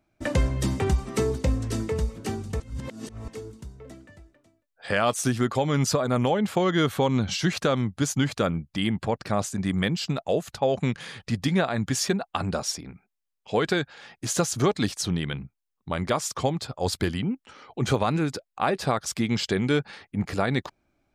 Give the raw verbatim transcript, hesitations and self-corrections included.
Herzlich willkommen zu einer neuen Folge von Schüchtern bis Nüchtern, dem Podcast, in dem Menschen auftauchen, die Dinge ein bisschen anders sehen. Heute ist das wörtlich zu nehmen. Mein Gast kommt aus Berlin und verwandelt Alltagsgegenstände in kleine